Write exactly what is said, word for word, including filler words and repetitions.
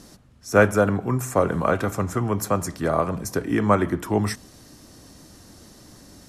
Seit seinem Unfall im Alter von fünfundzwanzig Jahren ist der ehemalige Turmspringer